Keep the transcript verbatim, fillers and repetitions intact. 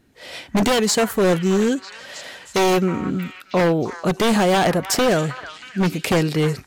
Men det har vi så fået at vide, øhm, og, og det har jeg adopteret. Man kan kalde det